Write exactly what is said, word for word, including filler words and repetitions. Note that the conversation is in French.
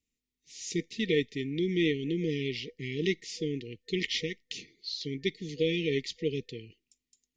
Cette île a été nommée en hommage à Alexandre Koltchak, son découvreur et explorateur.